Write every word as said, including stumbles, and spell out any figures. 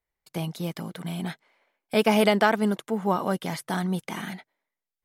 tein kietoutuneena, eikä heidän tarvinnut puhua oikeastaan mitään.